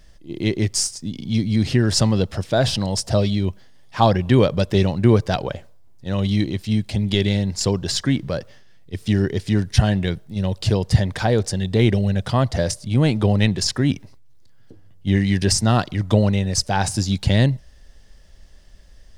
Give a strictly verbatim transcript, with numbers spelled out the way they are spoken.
it's, you, you hear some of the professionals tell you how to do it, but they don't do it that way. You know, you, if you can get in so discreet, but if you're, if you're trying to, you know, kill ten coyotes in a day to win a contest, you ain't going in discreet. You're, you're just not, you're going in as fast as you can.